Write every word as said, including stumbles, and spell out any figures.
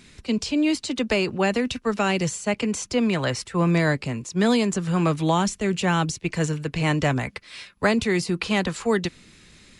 continues to debate whether to provide a second stimulus to Americans, millions of whom have lost their jobs because of the pandemic. Renters who can't afford to